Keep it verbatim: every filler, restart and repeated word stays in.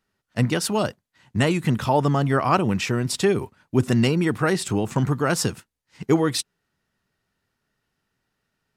And guess what? Now you can call them on your auto insurance too with the Name Your Price tool from Progressive. It works.